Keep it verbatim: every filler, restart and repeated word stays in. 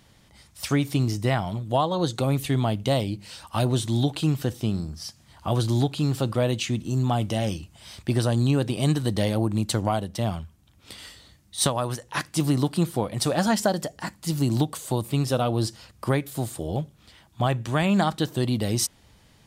three things down, while I was going through my day, I was looking for things. I was looking for gratitude in my day because I knew at the end of the day I would need to write it down. So I was actively looking for it. And so as I started to actively look for things that I was grateful for, my brain after thirty days